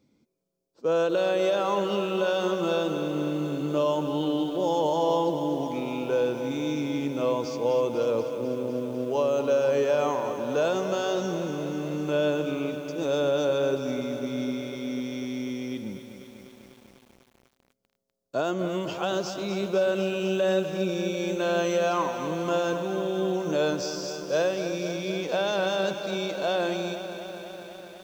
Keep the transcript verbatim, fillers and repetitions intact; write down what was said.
فَلَيَعْلَمَنَّ اللَّهُ الَّذِينَ صَدَقُوا وَلَيَعْلَمَنَّ الْكَاذِبِينَ. أَمْ حَسِبَ الَّذِينَ يَعْمَلُونَ السَّيِّئَاتِ أَن